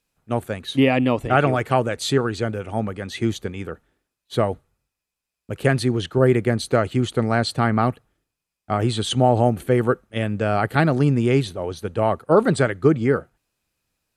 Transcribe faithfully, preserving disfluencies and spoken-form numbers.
No thanks. Yeah, no thanks. I don't you. like how that series ended at home against Houston either. So, McKenzie was great against uh, Houston last time out. Uh, he's a small home favorite, and uh, I kind of lean the A's, though, as the dog. Irvin's had a good year.